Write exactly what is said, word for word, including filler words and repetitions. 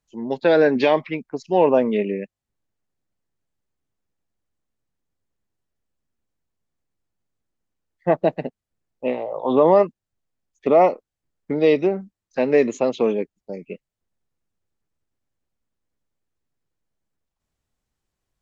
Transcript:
Muhtemelen jumping kısmı oradan geliyor. Ee, o zaman sıra kimdeydi? Sendeydi, sen soracaktın sanki.